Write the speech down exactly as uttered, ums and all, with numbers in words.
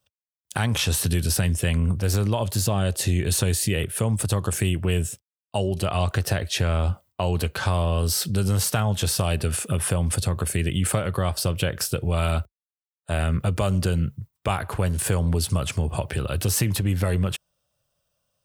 anxious to do the same thing. There's a lot of desire to associate film photography with older architecture, older cars, the nostalgia side of, of film photography, that you photograph subjects that were um, abundant back when film was much more popular. It does seem to be very much